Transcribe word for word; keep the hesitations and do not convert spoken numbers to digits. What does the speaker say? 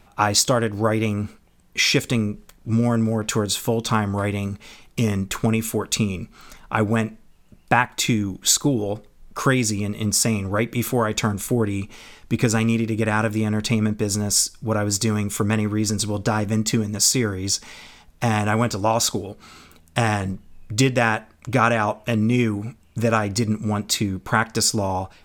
I started writing, shifting more and more towards full-time writing in twenty fourteen. I went back to school, crazy and insane, right before I turned forty, because I needed to get out of the entertainment business, what I was doing for many reasons we'll dive into in this series. And I went to law school and did that, got out, and knew that I didn't want to practice law